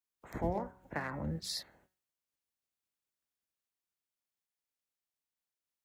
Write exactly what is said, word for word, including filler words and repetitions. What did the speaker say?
four rounds.